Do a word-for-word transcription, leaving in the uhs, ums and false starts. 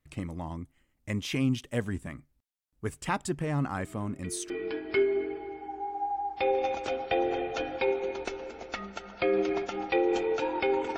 came along and changed everything. With Tap to Pay on iPhone and St-